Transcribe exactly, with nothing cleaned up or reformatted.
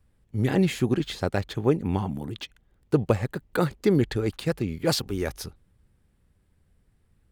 میانہ شُگرٕچ سطح چھےٚ وۄنۍ معمولٕچ، تہٕ بہٕ ہیٚکہٕ کانٛہہ تہ مٹھٲیۍ کھیتھ یۄسہٕ بہٕ یژھہٕ۔